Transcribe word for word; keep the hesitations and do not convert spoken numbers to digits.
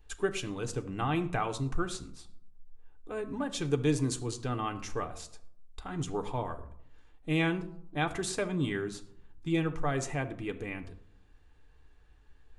subscription list of nine thousand persons. But much of the business was done on trust. Times were hard, and after seven years, the enterprise had to be abandoned.